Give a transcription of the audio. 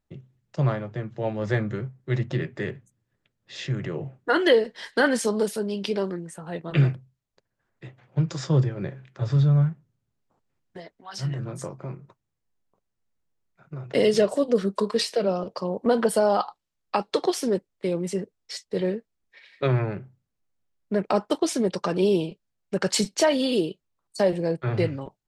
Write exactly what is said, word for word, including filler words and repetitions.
都内の店舗はもう全部売り切れて終了。なんで、なんでそんなさ、人気なのにさ、廃盤なの？え、ほんとそうだよね。謎じゃない？ね、マなんでなんかジで謎。わかんない。なんなんだろえーじゃあうな。今度復刻したら買おう。なんかさ、アットコスメっていうお店知ってる？うん。なんかアットコスメとかに、なんかちっちゃいサイズが売っうん。てんの。